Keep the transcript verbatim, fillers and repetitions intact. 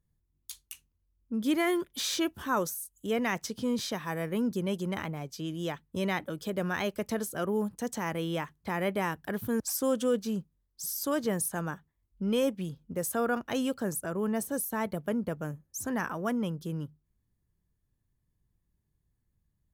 Gidan Ship House yana cikin shahararrun gine-gine a Najeriya, yana ɗauke da Ma'aikatar Tsaro ta Tarayya, tare da ƙarfin sojoji, sojan sama, Navy da sauran ayyukan tsaro na sassa daban-daban suna a wannan gini.